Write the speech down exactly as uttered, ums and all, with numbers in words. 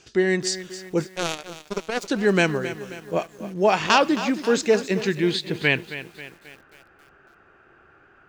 experience with uh, to the best of your memory. What, what, how did you first get introduced to Phantom?